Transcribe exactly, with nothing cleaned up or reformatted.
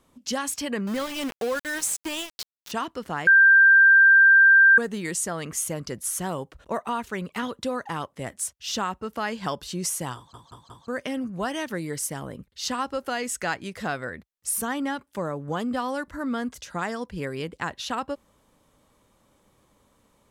Just hit a million orders state? Shopify. Whether you're selling scented soap or offering outdoor outfits, Shopify helps you sell. And whatever you're selling, Shopify's got you covered. Sign up for a one dollar per month trial period at Shopify.